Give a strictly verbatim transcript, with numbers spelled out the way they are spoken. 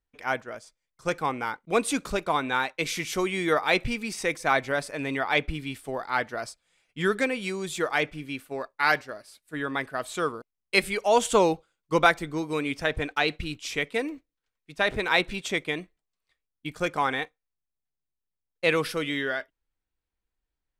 address. Click on that. Once you click on that, it should show you your I P v six address and then your I P v four address. You're going to use your I P v four address for your Minecraft server. If you also go back to Google and you type in I P chicken, if you type in I P chicken, you click on it, it'll show you your